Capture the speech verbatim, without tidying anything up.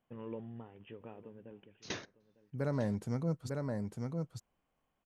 Non l'ho mai giocato Metal Gear. Veramente, ma come posso... Veramente, ma come posso...